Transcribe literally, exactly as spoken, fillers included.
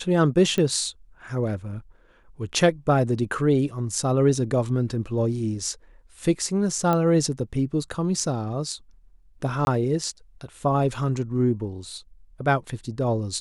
The ambitious, however, were checked by the decree on salaries of government employees, fixing the salaries of the People's Commissars, the highest, at five hundred rubles, about fifty dollars,